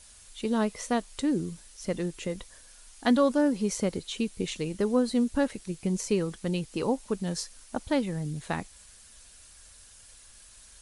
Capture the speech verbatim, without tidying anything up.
"She likes that too," said Ughtred, and although he said it sheepishly, there was imperfectly concealed beneath the awkwardness a pleasure in the fact.